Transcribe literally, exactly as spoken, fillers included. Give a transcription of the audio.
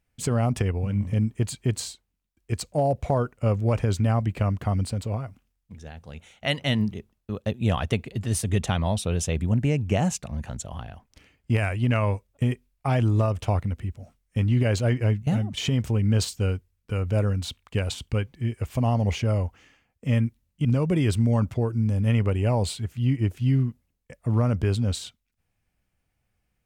It's the round table, and, mm-hmm. and it's it's it's all part of what has now become Common Sense Ohio. Exactly. And, and you know, I think this is a good time also to say, if you want to be a guest on Common Sense Ohio. Yeah, you know, it, I love talking to people. And you guys, I, I, yeah. I shamefully missed the, the veterans guests, but a phenomenal show. And nobody is more important than anybody else. If you if you run a business